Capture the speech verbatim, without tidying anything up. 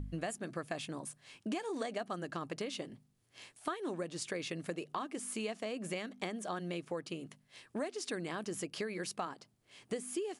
investment professionals. Get a leg up on the competition. Final registration for the August C F A exam ends on May fourteenth. Register now to secure your spot. The C F